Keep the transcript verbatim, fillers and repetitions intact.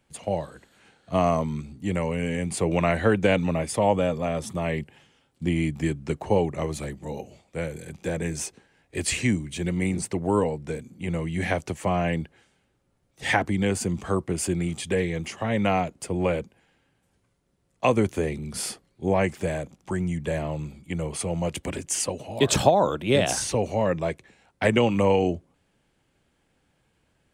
It's hard. Um, you know, and, and so when I heard that and when I saw that last night, the the the quote, I was like, whoa, that that is, it's huge. And it means the world that, you know, you have to find happiness and purpose in each day and try not to let other things like that bring you down, you know, so much. But it's so hard. It's hard, yeah. It's so hard. Like, I don't know.